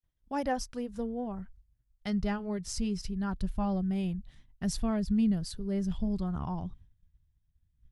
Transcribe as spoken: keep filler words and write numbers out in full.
Why dost leave the war? And downward ceased he not to fall amain, as far as Minos, who lays a hold on all.